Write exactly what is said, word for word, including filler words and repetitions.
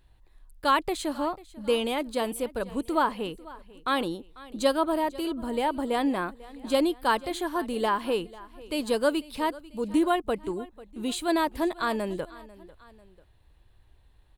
काटशह देण्यात ज्यांचे प्रभुत्व आहे आणि जगभरातील भल्याभल्यांना ज्यांनी काटशह दिला आहे ते जगविख्यात बुद्धिबळपटू विश्वनाथन आनंद.